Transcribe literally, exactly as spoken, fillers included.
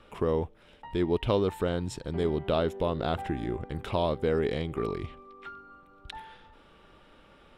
Crow. They will tell their friends, and they will dive bomb after you and caw very angrily.